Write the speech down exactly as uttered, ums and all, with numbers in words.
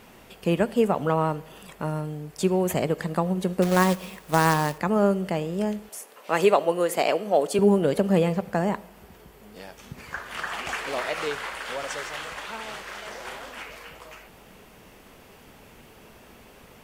Kỳ rất hy vọng là uh, Chibu sẽ được thành công hơn trong tương lai, và cảm ơn cái và hy vọng mọi người sẽ ủng hộ Chibu hơn nữa trong thời gian sắp tới ạ. Yeah. Hello, Eddie. You want to say something?